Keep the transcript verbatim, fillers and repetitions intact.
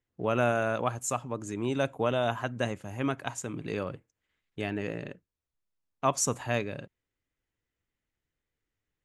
ولا واحد صاحبك زميلك ولا حد هيفهمك احسن من الاي اي. يعني ابسط حاجة.